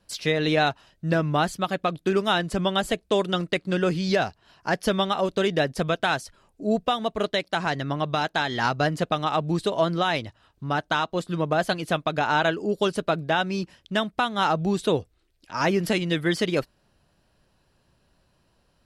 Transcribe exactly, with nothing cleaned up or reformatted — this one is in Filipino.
Australia na mas makipagtulungan sa mga sektor ng teknolohiya at sa mga awtoridad sa batas upang maprotektahan ang mga bata laban sa pang-aabuso online matapos lumabas ang isang pag-aaral ukol sa pagdami ng pang-aabuso. Ayon sa University of